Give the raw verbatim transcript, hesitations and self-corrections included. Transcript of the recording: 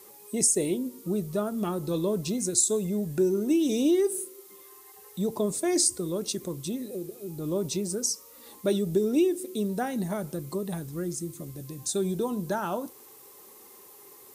He's saying, with that mouth, the Lord Jesus. So you believe, you confess the Lordship of Jesus, the Lord Jesus, but you believe in thine heart that God hath raised him from the dead. So you don't doubt